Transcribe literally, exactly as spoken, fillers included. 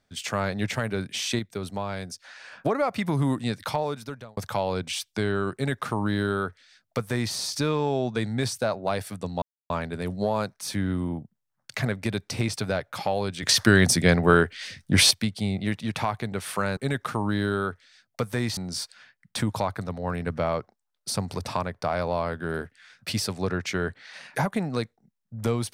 Just trying, you're trying to shape those minds. What about people who, you know, college, they're done with college, they're in a career, but they still, they miss that life of the mind and they want to kind of get a taste of that college experience again, where you're speaking, you're, you're talking to friends in a career, but they two o'clock in the morning about some platonic dialogue or piece of literature. How can like those